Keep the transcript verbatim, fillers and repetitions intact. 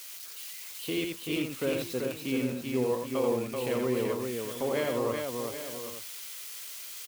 Keep interested in your own career, however.